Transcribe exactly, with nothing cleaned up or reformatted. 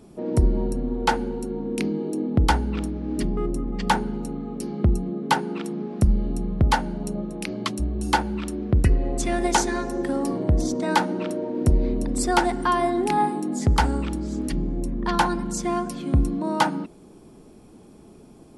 Till the sun goes down, until the eyelids close, I wanna tell you more.